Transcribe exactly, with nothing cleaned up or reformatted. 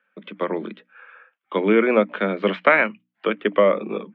типа рулить. Коли ринок зростає, то типа